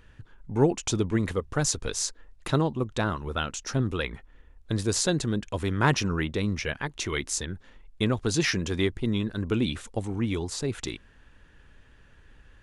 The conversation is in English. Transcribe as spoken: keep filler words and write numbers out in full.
brought to the brink of a precipice, cannot look down without trembling, and the sentiment of imaginary danger actuates him in opposition to the opinion and belief of real safety.